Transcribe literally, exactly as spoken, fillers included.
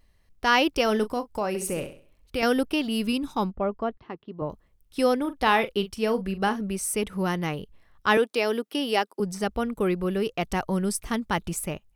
তাই তেওঁলোকক কয় যে তেওঁলোকে লিভ ইন সম্পৰ্কত থাকিব কিয়নো তাৰ এতিয়াও বিবাহ বিচ্ছেদ হোৱা নাই আৰু তেওঁলোকে ইয়াক উদযাপন কৰিবলৈ এটা অনুষ্ঠান পাতিছে।